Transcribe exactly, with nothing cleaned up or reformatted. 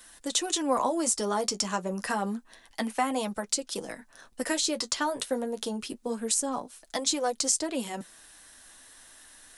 The children were always delighted to have him come, and Fanny in particular, because she had a talent for mimicking people herself, and she liked to study him.